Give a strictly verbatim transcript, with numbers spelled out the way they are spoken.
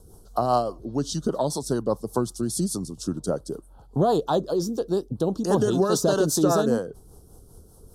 uh, which you could also say about the first three seasons of True Detective. Right. I, isn't that, don't people and hate the second season? Started.